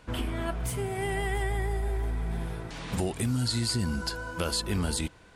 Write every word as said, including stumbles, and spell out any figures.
Captain. Wo immer Sie sind, was immer Sie